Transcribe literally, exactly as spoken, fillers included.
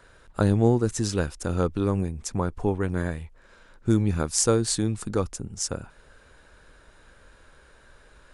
I am all that is left to her belonging to my poor Renée, whom you have so soon forgotten, sir.